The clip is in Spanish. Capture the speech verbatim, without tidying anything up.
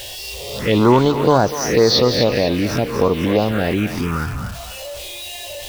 El único acceso se realiza por vía marítima.